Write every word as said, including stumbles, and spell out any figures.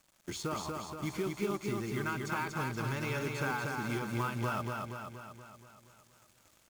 yourself. You feel guilty that you're not tackling the many other tasks that you have lined up.